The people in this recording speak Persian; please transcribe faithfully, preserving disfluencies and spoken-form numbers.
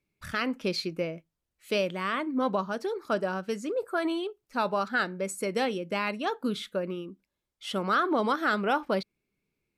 پخند کشیده. فعلا ما باهاتون خداحافظی میکنیم تا با هم به صدای دریا گوش کنیم. شما هم با ما همراه باشید.